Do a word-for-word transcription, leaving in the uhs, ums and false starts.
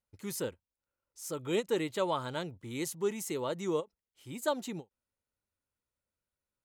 Thank you sir, सगळे तरेच्या वाहनांक बेस बरी सेवा दिवप हीच आमची मोख.